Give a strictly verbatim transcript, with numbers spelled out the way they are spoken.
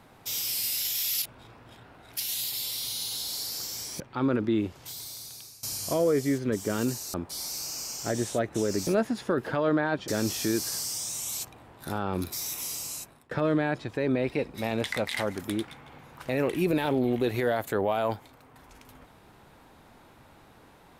I'm gonna be always using a gun. Um, I just like the way the, unless it's for a color match, gun shoots. Um, color match, if they make it, man, this stuff's hard to beat. And it'll even out a little bit here after a while.